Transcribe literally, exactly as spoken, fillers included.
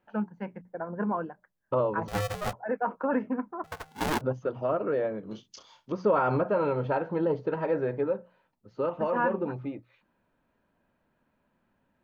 وانت ساكت كده من غير ما اقول لك، اه عشان بالظبط. تبقى قريت افكاري. بس الحوار يعني مش، بص هو عامة انا مش عارف مين اللي هيشتري حاجة زي كده، بس هو بس الحوار برضه عارفه. مفيد.